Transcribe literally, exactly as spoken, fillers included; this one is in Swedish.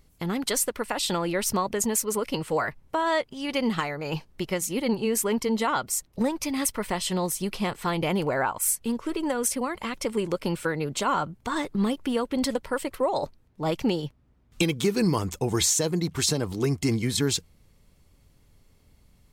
And I'm just the professional your small business was looking for. But you didn't hire me because you didn't use LinkedIn Jobs. LinkedIn has professionals you can't find anywhere else, including those who aren't actively looking for a new job, but might be open to the perfect role, like me. In a given month, over seventy percent of LinkedIn users